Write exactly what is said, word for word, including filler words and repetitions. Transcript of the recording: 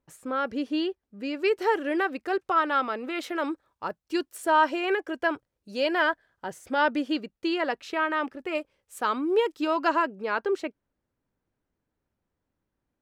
अस्माभिः विविधऋणविकल्पानाम् अन्वेषणम् अत्युत्साहेन कृतम्, येन अस्माभिः वित्तीयलक्ष्याणां कृते सम्यक् योगः ज्ञातुं शक्यः।